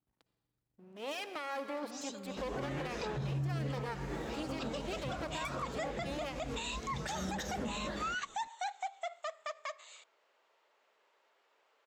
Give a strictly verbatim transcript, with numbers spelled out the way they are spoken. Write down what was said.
मैं मालदीव चिपचिपे पर नहीं जान लगा कि जिंदगी नहीं पता क्यों है।